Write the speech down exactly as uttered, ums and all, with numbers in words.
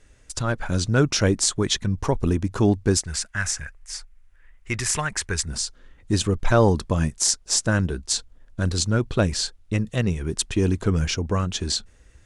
This type has no traits which can properly be called business assets. He dislikes business, is repelled by its standards, and has no place in any of its purely commercial branches.